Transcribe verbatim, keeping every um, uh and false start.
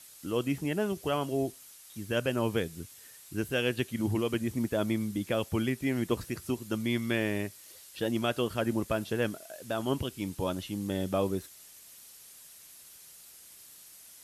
לא דיסני עלינו, כולם אמרו, כי זה הבן העובד. זה סרט שכאילו הוא לא בדיסני מטעמים בעיקר פוליטיים, מתוך סכסוך דמים אה, של אנימטור אחד עם אולפן שלם. בהמון פרקים פה אנשים אה, באו